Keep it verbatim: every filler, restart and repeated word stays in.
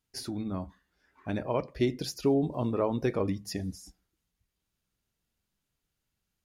Sunna, eine Art Peterstrom am Rande Galiciens.